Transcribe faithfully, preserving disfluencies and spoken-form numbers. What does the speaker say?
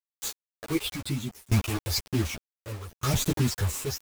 Quick strategic thinking is crucial, and with obstacles consistently